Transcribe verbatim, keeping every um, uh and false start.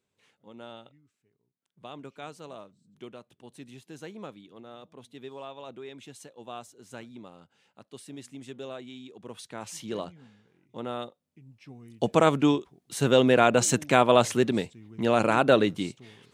Ona vám dokázala dodat pocit, že jste zajímavý. Ona prostě vyvolávala dojem, že se o vás zajímá. A to si myslím, že byla její obrovská síla. Ona opravdu se velmi ráda setkávala s lidmi. Měla ráda lidi.